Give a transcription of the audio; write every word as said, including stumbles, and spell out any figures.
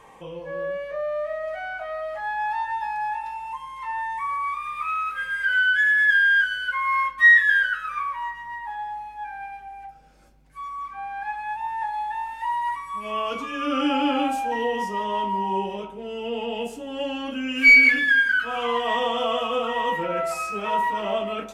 Avec sa femme